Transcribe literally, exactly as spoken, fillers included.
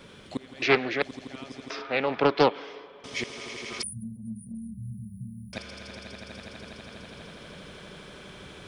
že může nejenom proto, že